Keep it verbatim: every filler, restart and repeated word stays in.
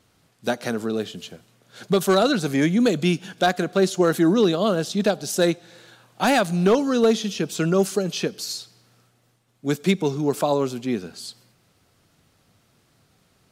That kind of relationship. But for others of you, you may be back at a place where if you're really honest, you'd have to say, I have no relationships or no friendships with people who are followers of Jesus.